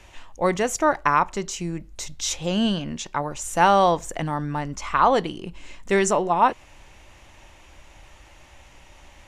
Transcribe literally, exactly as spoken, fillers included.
or just our aptitude to change ourselves and our mentality. There's a lot